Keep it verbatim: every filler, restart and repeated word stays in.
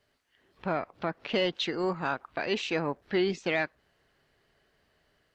pa pa keću uhak, pa išjohu pīzrak.